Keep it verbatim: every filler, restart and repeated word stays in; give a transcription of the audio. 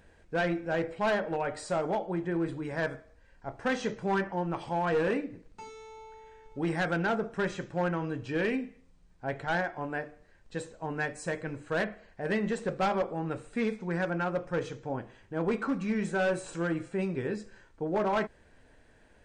They, they play it like so. What we do is we have a pressure point on the high E. We have another pressure point on the G, okay, on that, just on that second fret. And then just above it on the fifth, we have another pressure point. Now we could use those three fingers, but what I